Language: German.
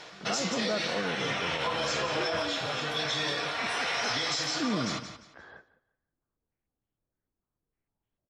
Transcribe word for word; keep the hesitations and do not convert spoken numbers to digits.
dreihundert Euro. Hm.